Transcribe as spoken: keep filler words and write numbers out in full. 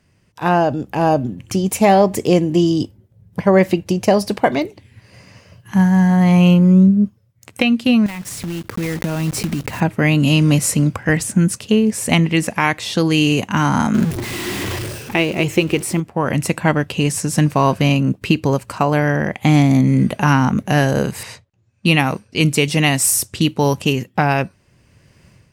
um, um, detailed in the horrific details department? I'm thinking next week we're going to be covering a missing persons case, and it is actually, um, I, I think it's important to cover cases involving people of color and um, of, you know, indigenous people, case, uh,